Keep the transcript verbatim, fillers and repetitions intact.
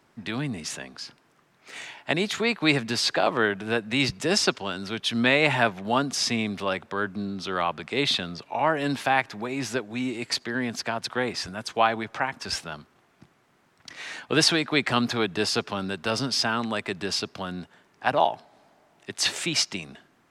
doing these things. And each week we have discovered that these disciplines, which may have once seemed like burdens or obligations, are in fact ways that we experience God's grace, and that's why we practice them. Well, this week we come to a discipline that doesn't sound like a discipline at all. It's feasting.